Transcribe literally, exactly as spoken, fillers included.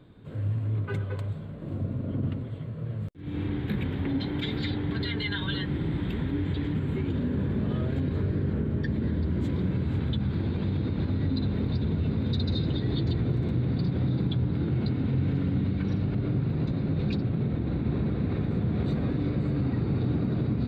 Buti hindi na ulan.